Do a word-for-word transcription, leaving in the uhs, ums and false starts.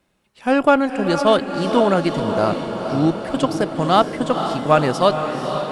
혈관을 통해서 이동을 하게 됩니다. 두 표적세포나 표적기관에서